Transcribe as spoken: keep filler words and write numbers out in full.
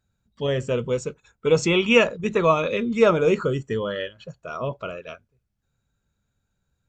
Puede ser, puede ser. Pero si el guía, viste, cuando el guía me lo dijo, viste, bueno, ya está, vamos para adelante.